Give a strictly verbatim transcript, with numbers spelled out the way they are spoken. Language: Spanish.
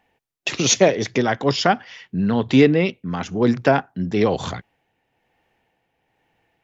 O sea, es que la cosa no tiene más vuelta de hoja.